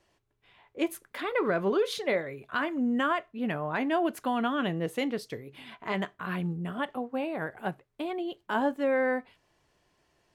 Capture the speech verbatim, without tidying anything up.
It's kind of revolutionary. I'm not, you know, I know what's going on in this industry, and I'm not aware of any other